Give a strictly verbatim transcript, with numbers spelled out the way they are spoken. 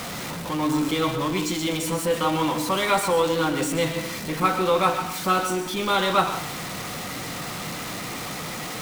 この図形の伸び縮みさせたもの、それが相似なんですね。で角度がふたつ決まれば